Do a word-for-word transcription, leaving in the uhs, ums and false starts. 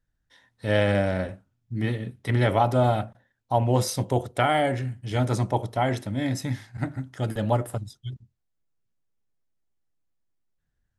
É, me- tem me levado a almoços um pouco tarde, jantas um pouco tarde também, assim, que eu demoro para fazer isso.